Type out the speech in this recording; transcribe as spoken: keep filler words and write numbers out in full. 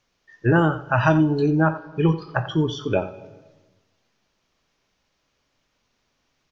L'un à Hamingrina et l'autre à Tuusula.